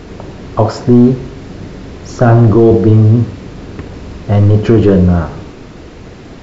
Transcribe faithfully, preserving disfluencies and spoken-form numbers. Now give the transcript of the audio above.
Oxy, Sangobion and Neutrogena